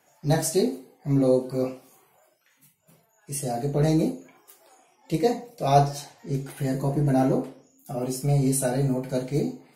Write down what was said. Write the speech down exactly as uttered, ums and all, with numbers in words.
Next day हम लोग इसे आगे पढ़ेंगे। ठीक है, तो आज एक फेयर कॉपी बना लो और इसमें ये सारे नोट करके